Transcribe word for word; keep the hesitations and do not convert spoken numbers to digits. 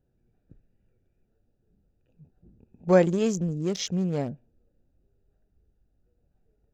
болезнь ешменя